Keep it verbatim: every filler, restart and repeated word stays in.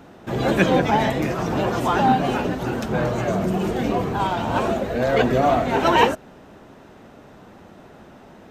There we are.